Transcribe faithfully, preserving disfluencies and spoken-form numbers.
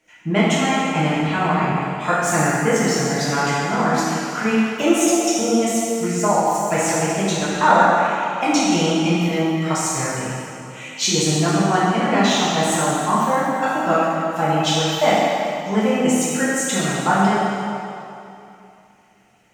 Mentoring and empowering heart-centered business owners and entrepreneurs create instantaneous results by stepping into their power and to gain infinite prosperity. She is a number one international best-selling author of the book Financially Fit: Living the Secrets to an Abundant